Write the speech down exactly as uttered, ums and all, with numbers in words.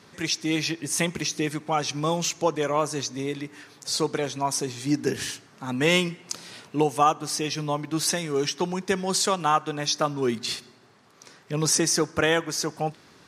Esteja, sempre esteve com as mãos poderosas dele sobre as nossas vidas. Amém? Louvado seja o nome do Senhor. Eu estou muito emocionado nesta noite. Eu não sei se eu prego, se eu conto